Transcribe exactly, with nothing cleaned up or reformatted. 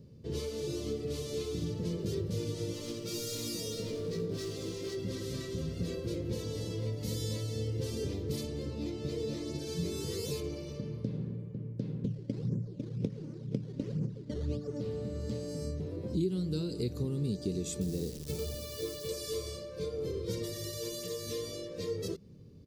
İran'da ekonomi gelişmeleri.